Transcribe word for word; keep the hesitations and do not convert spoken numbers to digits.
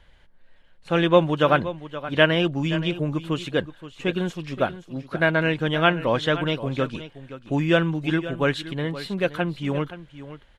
설리번 보좌관, 이란의 무인기 공급 소식은 최근 수주간 우크라이나를 겨냥한 러시아군의 공격이 보유한 무기를 고갈시키는 심각한 비용을